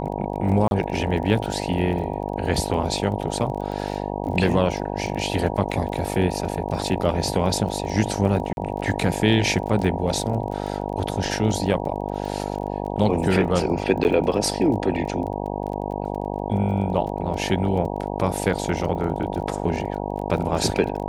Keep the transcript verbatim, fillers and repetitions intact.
moi, j'aimais bien tout ce qui est restauration, tout ça. Okay. Mais voilà, je, je, je dirais pas qu'un café, ça fait partie de la restauration. C'est juste, voilà, du, du café, je sais pas, des boissons, autre chose, il n'y a pas. Donc, vous, euh, faites, bah, vous faites de la brasserie ou pas du tout? Non, non, chez nous, on peut pas faire ce genre de, de, de projet. Pas de brasserie. Pas de,